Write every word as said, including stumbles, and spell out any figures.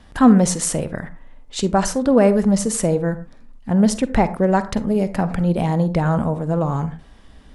Come, Missus Savor." She bustled away with Missus Savor, and Mister Peck reluctantly accompanied Annie down over the lawn.